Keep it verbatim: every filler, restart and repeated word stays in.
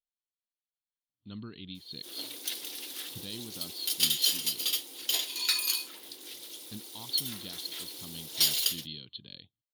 Number eighty-six. Today with us in the studio. An awesome guest is coming to the studio today.